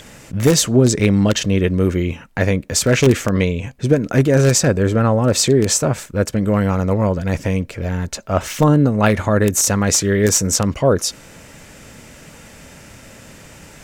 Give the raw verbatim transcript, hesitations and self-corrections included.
This was a much needed movie, I think, especially for me. There's been, like, as I said, there's been a lot of serious stuff that's been going on in the world, and I think that a fun, lighthearted, semi-serious in some parts